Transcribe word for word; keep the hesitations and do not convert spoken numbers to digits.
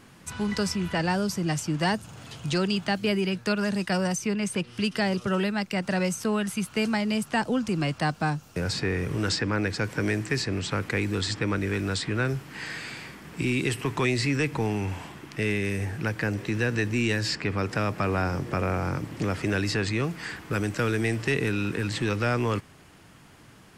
Puntos instalados en la ciudad. Johnny Tapia, director de recaudaciones, explica el problema que atravesó el sistema en esta última etapa. Hace una semana exactamente se nos ha caído el sistema a nivel nacional y esto coincide con eh, la cantidad de días que faltaba para la, para la finalización. Lamentablemente el, el ciudadano...